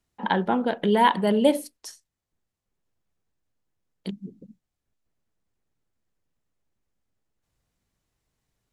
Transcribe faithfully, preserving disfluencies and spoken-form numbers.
البنجر، لا ده الليفت.